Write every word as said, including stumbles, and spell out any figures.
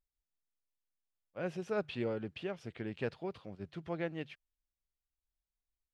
Ouais, c'est ça. Puis euh, le pire, c'est que les quatre autres, on faisait tout pour gagner. Tu